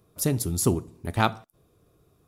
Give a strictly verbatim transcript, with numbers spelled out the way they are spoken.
เส้นศูนย์สูตรนะครับ